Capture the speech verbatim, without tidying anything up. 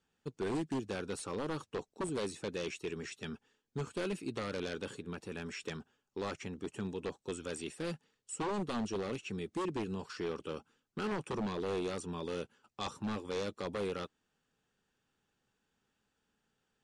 Böyük bir dərdə salaraq doqquz vəzifə dəyişdirmişdim. Müxtəlif idarələrdə xidmət eləmişdim. Lakin bütün bu doqquz vəzifə suyun damcıları kimi bir-birinə oxşuyordu. Mən oturmalı, yazmalı, axmaq və ya qaba irad